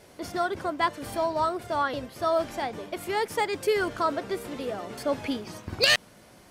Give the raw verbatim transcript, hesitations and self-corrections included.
The snow to come back for so long, so I am so excited. If you're excited too, comment this video. So peace.